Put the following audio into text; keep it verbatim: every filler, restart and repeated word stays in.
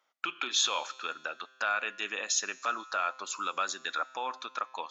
Tutto il software da adottare deve essere valutato sulla base del rapporto tra costo